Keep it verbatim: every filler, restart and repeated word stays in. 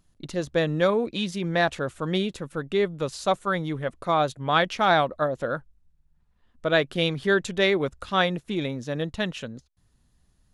It has been no easy matter for me to forgive the suffering you have caused my child, Arthur, but I came here today with kind feelings and intentions.